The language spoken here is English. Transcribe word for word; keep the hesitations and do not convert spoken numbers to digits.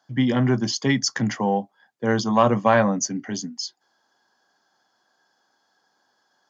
To be under the state's control, there is a lot of violence in prisons.